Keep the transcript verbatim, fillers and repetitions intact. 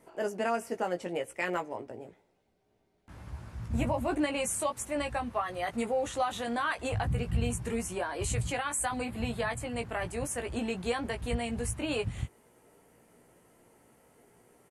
Разбиралась Светлана Чернецкая, она в Лондоне. Его выгнали из собственной компании, от него ушла жена и отреклись друзья. Еще вчера самый влиятельный продюсер и легенда киноиндустрии